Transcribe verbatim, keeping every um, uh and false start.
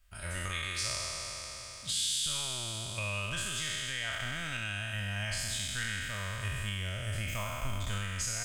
Everybody's uh, so uh, this was yesterday afternoon, and I asked the Ukrainian fellow if he uh, if he thought Putin's going to